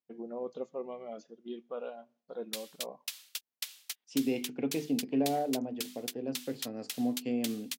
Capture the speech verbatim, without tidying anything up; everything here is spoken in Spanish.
de alguna u otra forma me va a servir para, para el nuevo trabajo. Sí, de hecho creo que siento que la, la mayor parte de las personas como que